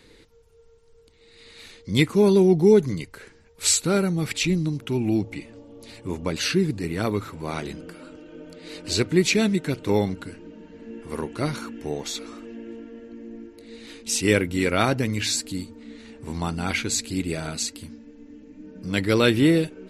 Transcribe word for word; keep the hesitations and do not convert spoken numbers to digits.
Никола Угодник в старом овчинном тулупе, в больших дырявых валенках, за плечами котомка, в руках посох. Сергий Радонежский в монашеской ряске, на голове